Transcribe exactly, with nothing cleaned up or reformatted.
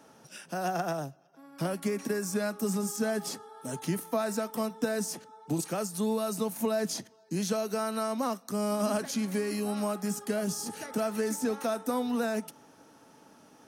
Ah, ranquei trezentos no set, na que faz acontece. Busca as duas no flat e joga na macan. Ativei o modo esquece, travei seu cartão moleque.